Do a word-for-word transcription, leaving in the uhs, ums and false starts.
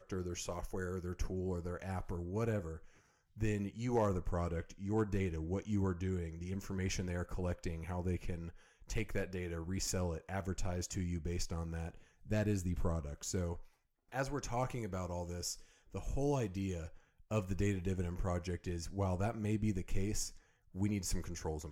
or their software or their tool or their app or whatever, then you are the product. Your data, what you are doing, the information they are collecting, how they can take that data, resell it, advertise to you based on that, that is the product. So as we're talking about all this, the whole idea of the Data Dividend Project is, while that may be the case, we need some controls in